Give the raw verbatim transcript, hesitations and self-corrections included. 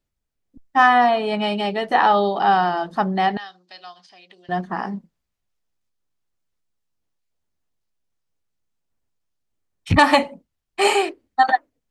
ใช่ยังไงไงก็จะเอาเอ่อคำแนะนำไปลองใช้ดูนะคะใช่